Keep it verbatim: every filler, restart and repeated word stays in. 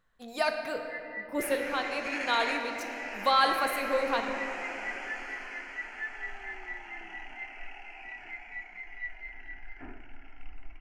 ਯੱਕ! ਗੁਸਲਖਾਨੇ ਦੀ ਨਾਲੀ ਵਿੱਚ ਵਾਲ ਫਸੇ ਹੋਏ ਹਨ।